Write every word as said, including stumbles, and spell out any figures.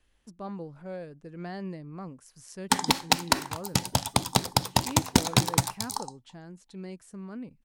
Bumble heard that a man named Monks was searching for the news of Oliver. She thought it a capital chance to make some money.